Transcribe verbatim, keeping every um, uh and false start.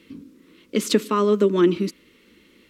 is to follow the one who